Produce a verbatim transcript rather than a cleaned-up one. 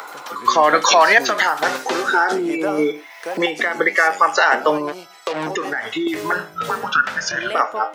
ขอขอเนี่ยสอบถามนะคุณลูกค้ามีมีการบริการความสะอาดตรงตรงจุดไหนที่มันควรจะพิเศษหรือเปล่าครับ